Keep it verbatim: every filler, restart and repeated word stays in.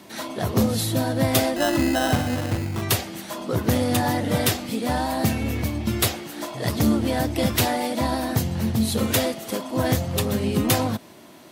La voz suave del mar vuelve a respirar. La lluvia que caerá sobre este cuerpo y moja.